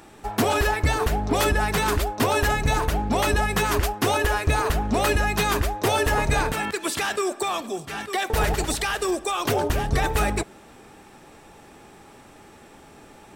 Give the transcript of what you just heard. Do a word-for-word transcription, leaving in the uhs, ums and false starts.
Modanga, modanga, modanga, modanga, modanga, modanga, modanga. Quem foi te buscar do Congo? Quem foi te buscar do Congo? Quem foi te